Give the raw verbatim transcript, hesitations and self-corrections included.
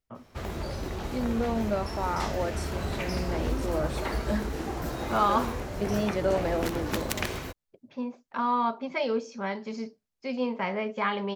运动的话，我其实没做啥，哦，最近一直都没有运动。平哦，平常有喜欢就是最近宅在家里面